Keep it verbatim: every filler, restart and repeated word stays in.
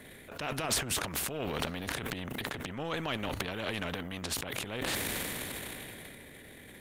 that that's who's come forward. I mean, it could be it could be more. It might not be. I don't, you know, I don't mean to speculate.